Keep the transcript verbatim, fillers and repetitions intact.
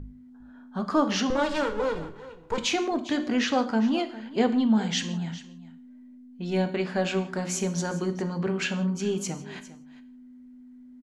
«А как же моя Лола? Почему ты пришла ко мне и обнимаешь меня?» «Я прихожу ко всем забытым и брошенным детям,